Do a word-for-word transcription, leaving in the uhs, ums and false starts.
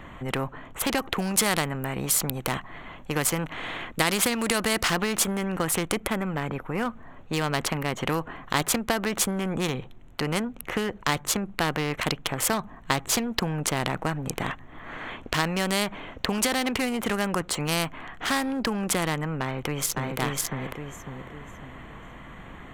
으로 새벽 동자라는 말이 있습니다. 이것은 날이 셀 무렵에 밥을 짓는 것을 뜻하는 말이고요. 이와 마찬가지로 아침밥을 짓는 일 또는 그 아침밥을 가리켜서 아침 동자라고 합니다. 반면에 동자라는 표현이 들어간 것 중에 한 동자라는 말도 있습니다. 말도 있습니다.